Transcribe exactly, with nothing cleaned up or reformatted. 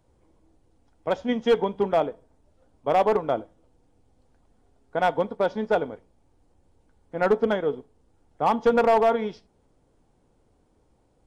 ప్రశ్నించే గొంతు ఉండాలి, బరాబర్ ఉండాలి. కానీ ఆ గొంతు ప్రశ్నించాలి. మరి నేను అడుగుతున్నా ఈరోజు రామచంద్రరావు గారు ఈ